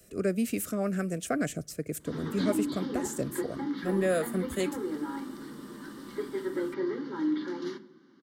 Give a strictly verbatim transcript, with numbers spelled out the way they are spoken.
Oder wie viele Frauen haben denn Schwangerschaftsvergiftungen? Wie häufig kommt das denn vor? Wenn wir von Prä